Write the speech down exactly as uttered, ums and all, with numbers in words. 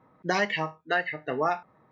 ได้ครับได้ครับแต่ว่า